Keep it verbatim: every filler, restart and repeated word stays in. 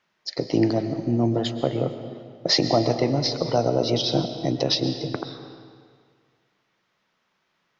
Els que tinguen un nombre superior a cinquanta temes haurà d'elegir-se entre cinc temes.